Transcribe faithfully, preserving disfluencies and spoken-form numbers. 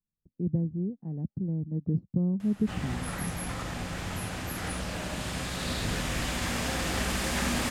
est basé à la plaine de sport de Crainte.